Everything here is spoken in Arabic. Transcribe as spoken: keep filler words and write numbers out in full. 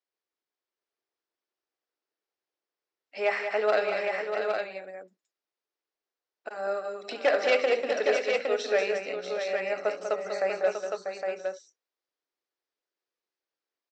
هي حلوة أوي، هي حلوة أوي بجد. آه، في ك... فيها كلمة دكتور شوية، يعني شوية خاصة ببورسعيد بس.